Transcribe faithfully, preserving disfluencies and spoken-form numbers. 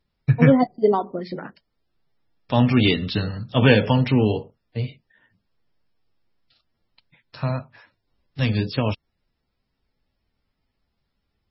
帮助他自己老婆是吧？帮助颜真哦，不对，帮助哎，他那个叫